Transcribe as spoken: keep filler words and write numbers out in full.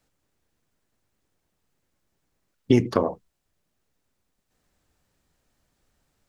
اكيد طبعا.